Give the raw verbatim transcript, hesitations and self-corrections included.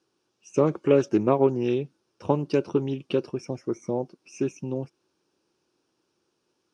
cinq place des Marronniers, trente-quatre mille quatre cent soixante Cessenon